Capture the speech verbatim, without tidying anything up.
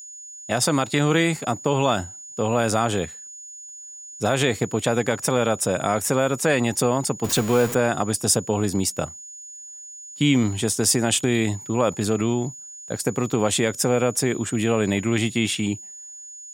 Já jsem Martin Hurich a tohle, tohle je zážeh. Zážeh je počátek akcelerace a akcelerace je něco, co potřebujete, abyste se pohli z místa. Tím, že jste si našli tuhle epizodu, tak jste pro tu vaši akceleraci už udělali nejdůležitější,